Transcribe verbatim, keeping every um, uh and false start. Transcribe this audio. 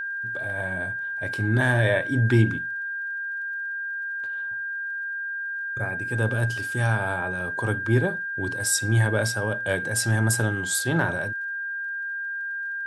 تبقى اكنها ايد بيبي. بعد كده بقى تلفيها على كرة كبيرة وتقسميها بقى، سواء تقسميها مثلا نصين على قد